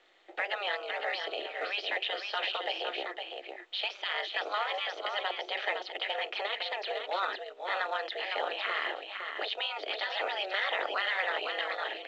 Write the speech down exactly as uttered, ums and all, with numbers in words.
Brigham Young University, who researches social behavior. She says that loneliness is about the difference between the connections we want and the ones we feel we have, which means it doesn't really matter whether or not you know a lot of